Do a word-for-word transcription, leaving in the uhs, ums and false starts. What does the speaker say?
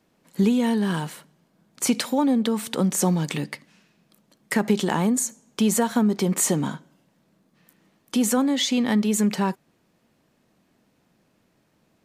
Lia Love, Zitronenduft und Sommerglück. Kapitel eins, die Sache mit dem Zimmer. Die Sonne schien an diesem Tag